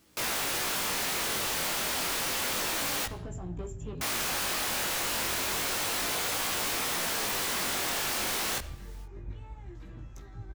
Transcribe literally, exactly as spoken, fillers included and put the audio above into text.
Focus on this tip.